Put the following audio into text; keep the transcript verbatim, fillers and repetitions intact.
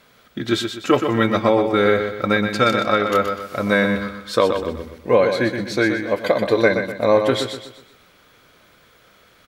You just drop them in the hole there and then turn it over and then solder them. Right, so you can see I've cut them to length and I'll just